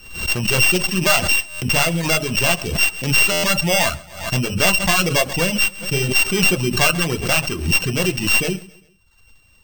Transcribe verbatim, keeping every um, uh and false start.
for just sixty bucks, Italian leather jackets, and so much more. And the best part about Quince, they exclusively partner with factories committed to safe,